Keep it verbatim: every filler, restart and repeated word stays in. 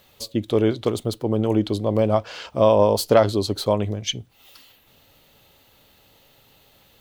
ktoré, ktoré sme spomenuli, to znamená uh, strach zo sexuálnych menšín.